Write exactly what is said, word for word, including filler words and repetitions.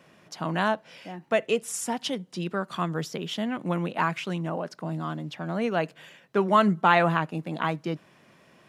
tone up. Yeah. But it's such a deeper conversation when we actually know what's going on internally. Like the one biohacking thing I did